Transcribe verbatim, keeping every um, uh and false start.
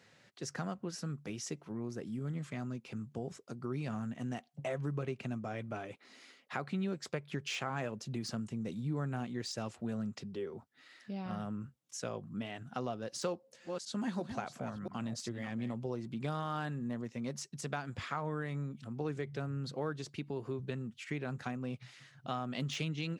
Just come up with some basic rules that you and your family can both agree on and that everybody can abide by. How can you expect your child to do something that you are not yourself willing to do? Yeah. Um, so, man, I love it. So, well, so my whole platform on Instagram, you know, Bullies Be Gone and everything, it's it's about empowering, you know, bully victims or just people who've been treated unkindly, um, and changing